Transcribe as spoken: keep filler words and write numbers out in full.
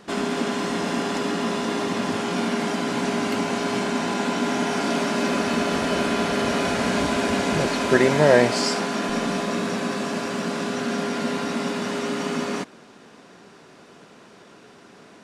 That's pretty nice.